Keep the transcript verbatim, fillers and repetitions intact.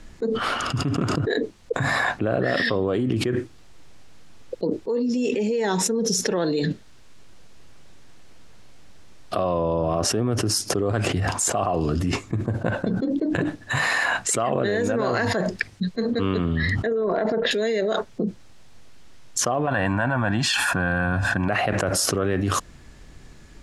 لا لا، فوقي لي كده. طب قول لي ايه هي عاصمة استراليا؟ اه عاصمة استراليا صعبة دي. صعبة لان لازم انا اوقفك. مم. لازم اوقفك شوية بقى. صعبة لان انا ماليش في في الناحية بتاعت استراليا دي.